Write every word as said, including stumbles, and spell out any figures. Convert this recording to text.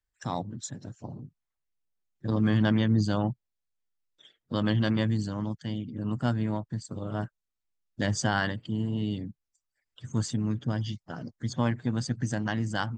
calmo, de certa forma. Pelo menos na minha visão, pelo menos na minha visão, não tem, eu nunca vi uma pessoa dessa área que, que fosse muito agitada. Principalmente porque você precisa analisar